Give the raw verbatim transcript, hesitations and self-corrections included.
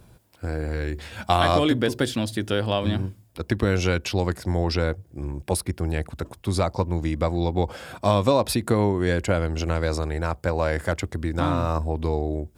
Hej, hej. A, a kvôli typu... bezpečnosti to je hlavne. Mm. Typujem, že človek môže poskytnúť nejakú takú tú základnú výbavu, lebo uh, veľa psíkov je, čo ja viem, že naviazaný na pelech a čo keby náhodou